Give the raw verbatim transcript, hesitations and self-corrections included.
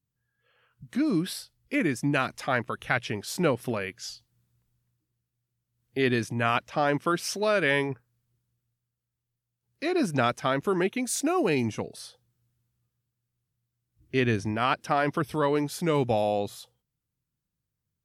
Goose, it is not time for catching snowflakes. It is not time for sledding. It is not time for making snow angels. It is not time for throwing snowballs.